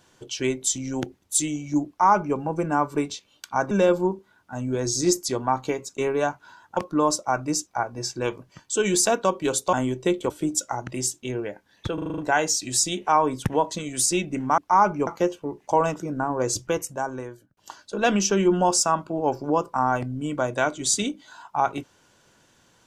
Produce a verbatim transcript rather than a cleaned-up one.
trade till you till you have your moving average at the level and you exit your market area plus at this at this level. So you set up your stop and you take your feet at this area. So guys, you see how it's working. You see the market, how your market currently now respect that level. So let me show you more sample of what I mean by that. You see uh it